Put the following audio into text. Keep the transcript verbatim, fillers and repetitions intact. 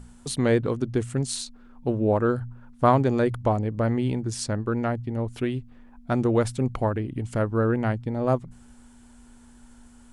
was made of the difference of water found in Lake Bonney by me in December nineteen oh three and the Western Party in February nineteen eleven.